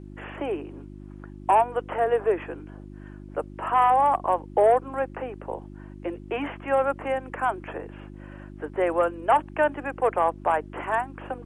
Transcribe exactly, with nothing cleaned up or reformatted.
seen on the television the power of ordinary people in East European countries, that they were not going to be put off by tanks and